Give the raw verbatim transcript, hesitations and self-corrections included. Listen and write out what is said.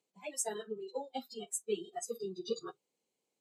The Halo scanner will read all F T X B, that's fifteen digit,